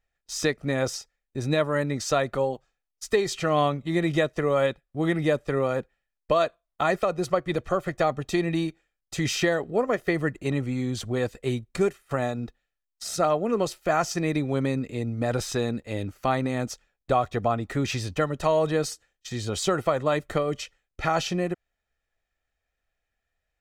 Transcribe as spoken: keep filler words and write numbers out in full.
sickness, this never-ending cycle. Stay strong. You're going to get through it. We're going to get through it. But I thought this might be the perfect opportunity to share one of my favorite interviews with a good friend, so one of the most fascinating women in medicine and finance, Doctor Bonnie Khoo. She's a dermatologist. She's a certified life coach, passionate